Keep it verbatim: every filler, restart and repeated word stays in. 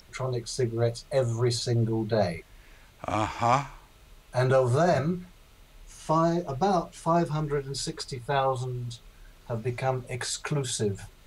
electronic cigarettes every single day. Uh-huh. And of them, five, about five hundred sixty thousand have become exclusive